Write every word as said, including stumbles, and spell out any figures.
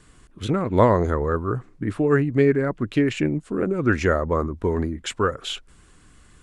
It was not long, however, before he made application for another job on the Pony Express.